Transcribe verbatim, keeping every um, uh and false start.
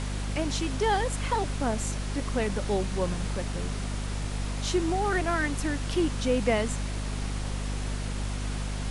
And she does help us, declared the old woman quickly. She more and earns her keep, Jabez.